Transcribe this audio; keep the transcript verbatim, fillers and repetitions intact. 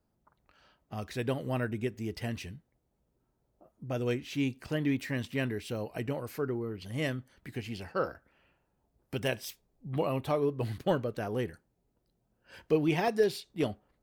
because uh, I don't want her to get the attention. By the way, she claimed to be transgender, so I don't refer to her as a him because she's a her. But that's more, I'll talk a little bit more about that later. But we had this, you know,